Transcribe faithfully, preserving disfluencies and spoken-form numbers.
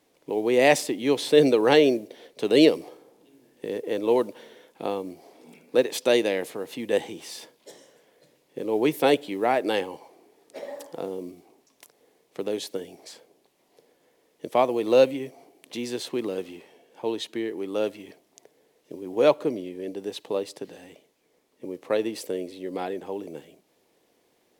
Lord, we ask that you'll send the rain to them. And Lord, um, let it stay there for a few days. And Lord, we thank you right now um, for those things. And Father, we love you. Jesus, we love you. Holy Spirit, we love you. And we welcome you into this place today. And we pray these things in your mighty and holy name.